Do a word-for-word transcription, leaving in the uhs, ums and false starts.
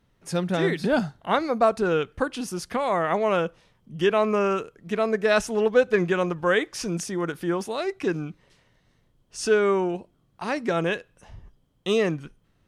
Sometimes. Dude, yeah. I'm about to purchase this car. I want to get on the get on the gas a little bit, then get on the brakes and see what it feels like. And so I gun it, and